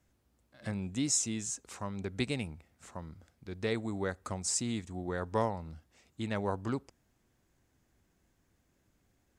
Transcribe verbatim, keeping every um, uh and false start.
And this is from the beginning, from the day we were conceived, we were born, in our blueprint.